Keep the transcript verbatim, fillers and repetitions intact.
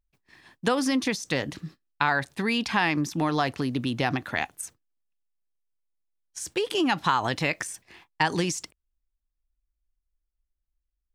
Those interested are three times more likely to be Democrats. Speaking of politics, at least